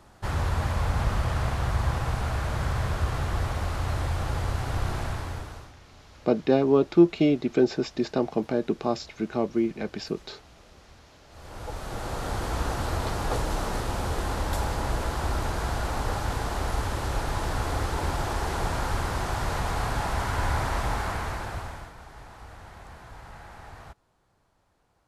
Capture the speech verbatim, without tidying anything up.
But there were two key differences this time compared to past recovery episodes.